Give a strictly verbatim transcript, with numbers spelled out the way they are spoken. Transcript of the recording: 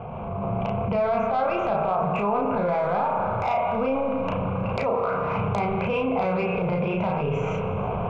There are stories about Joan Pereira, Edwin Cook, and Paine Eric in the database.